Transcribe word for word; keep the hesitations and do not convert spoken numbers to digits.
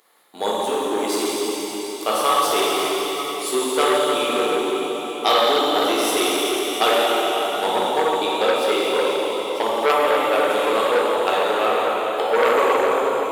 মঞ্জুর করেছি কাসাম শেখ, সুলতান ইমন, আব্দুল আজিজ শেখ আৰু মহম্মদ ইকবাল শেখৰ সন্ত্ৰাসবাদী কাৰ্যকলাপৰ